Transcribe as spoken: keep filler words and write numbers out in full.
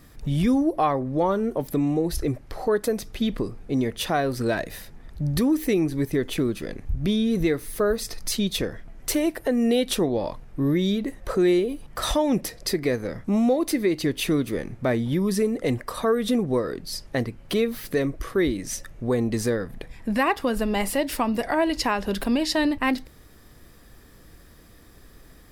You are one of the most important people in your child's life. Do things with your children. Be their first teacher. Take a nature walk. Read, play, count together. Motivate your children by using encouraging words and give them praise when deserved. That was a message from the Early Childhood Commission and